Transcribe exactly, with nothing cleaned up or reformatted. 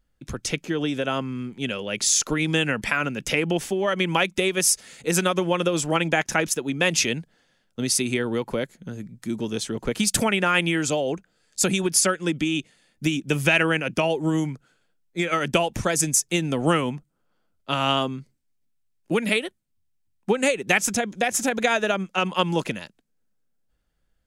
particularly that I'm, you know, like screaming or pounding the table for. I mean, Mike Davis is another one of those running back types that we mention. Let me see here real quick. Google this real quick. He's twenty-nine years old, so he would certainly be the the veteran adult room you know, or adult presence in the room. Um, wouldn't hate it. Wouldn't hate it. That's the type. That's the type of guy that I'm I'm I'm looking at.